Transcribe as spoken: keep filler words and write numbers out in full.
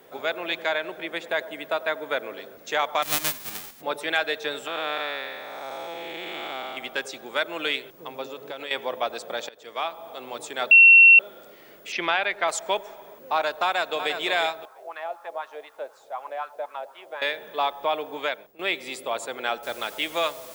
Guvernului care nu privește activitatea Guvernului, ci a Parlamentului. Moțiunea de cenzură activității Guvernului, am văzut că nu e vorba despre așa ceva în moțiunea și mai are ca scop arătarea, dovedirea unei alte majorități, a unei alternative la actualul Guvern. Nu există o asemenea alternativă.